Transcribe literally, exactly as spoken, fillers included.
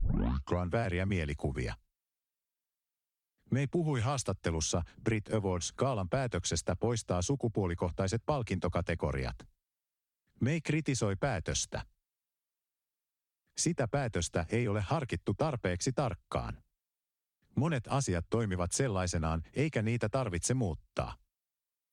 on vääriä mielikuvia. May puhui haastattelussa Brit Awards-gaalan päätöksestä poistaa sukupuolikohtaiset palkintokategoriat. May kritisoi päätöstä. Sitä päätöstä ei ole harkittu tarpeeksi tarkkaan. Monet asiat toimivat sellaisenaan, eikä niitä tarvitse muuttaa.